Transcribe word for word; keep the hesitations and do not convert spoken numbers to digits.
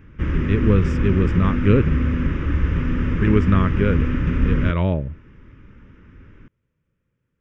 it was it was not good. It was not good at all.